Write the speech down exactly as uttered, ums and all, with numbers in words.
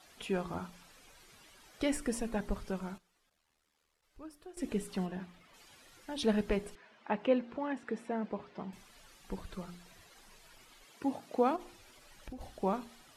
tu auras? Qu'est-ce que ça t'apportera? Pose-toi ces questions-là. Ah, je le répète, à quel point est-ce que c'est important pour toi? Pourquoi, pourquoi